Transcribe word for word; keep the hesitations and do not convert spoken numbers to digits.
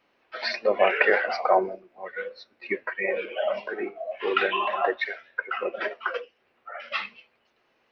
Slovakia has common borders with Ukraine, Hungary, Poland and the Czech Republic.